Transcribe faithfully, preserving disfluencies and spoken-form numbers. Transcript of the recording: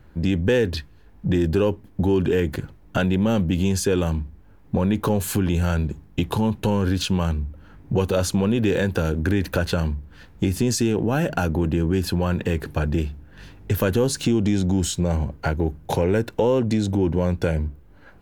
the bird dey drop gold egg and the man begin sell am. Money come full in hand, e come turn rich man. But as money dey enter, greed catch am. He think say, why I go dey wait one egg per day? If I just kill this goose now, I go collect all this gold one time.